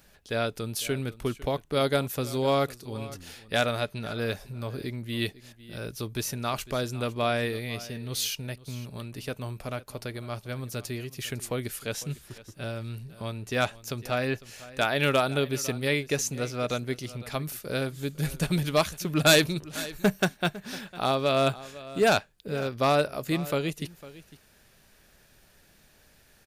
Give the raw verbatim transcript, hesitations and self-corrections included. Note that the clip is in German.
Der hat uns schön mit Pulled Pork Burgern versorgt und ja, dann hatten alle noch irgendwie äh, so ein bisschen Nachspeisen dabei, irgendwelche Nussschnecken und ich hatte noch ein Panna Cotta gemacht. Wir haben uns natürlich richtig schön voll gefressen ähm, und ja, zum Teil der eine oder andere ein bisschen mehr gegessen. Das war dann wirklich ein Kampf, äh, damit wach zu bleiben. Aber ja, äh, war auf jeden Fall richtig